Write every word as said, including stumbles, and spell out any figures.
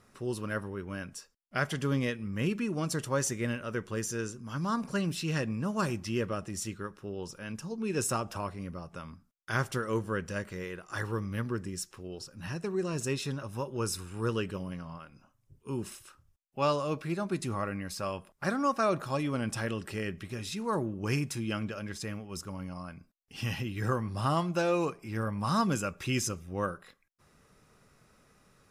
pools whenever we went. After doing it maybe once or twice again in other places, my mom claimed she had no idea about these secret pools and told me to stop talking about them. After over a decade, I remembered these pools and had the realization of what was really going on. Oof. Well, O P, don't be too hard on yourself. I don't know if I would call you an entitled kid because you are way too young to understand what was going on. Yeah, your mom, though, your mom is a piece of work.